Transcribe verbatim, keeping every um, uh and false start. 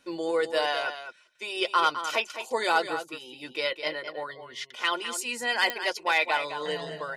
more the the um, tight choreography you get in an Orange County season. I think that's why I got a little burnt